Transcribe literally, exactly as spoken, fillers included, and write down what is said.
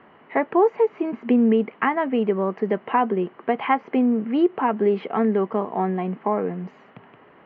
Her post has since been made unavailable to the public but has been republished on local online forums.